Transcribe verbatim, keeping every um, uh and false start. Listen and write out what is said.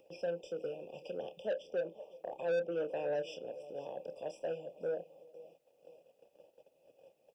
anything to them. I cannot touch them, or I will be in violation of the law, because they have the